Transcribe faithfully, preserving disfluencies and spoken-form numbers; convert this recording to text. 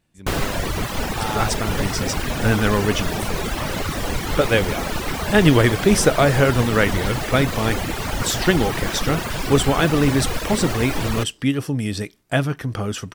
Last band pieces, and then their original. But there we are. Anyway, the piece that I heard on the radio, played by a string orchestra, was what I believe is possibly the most beautiful music ever composed for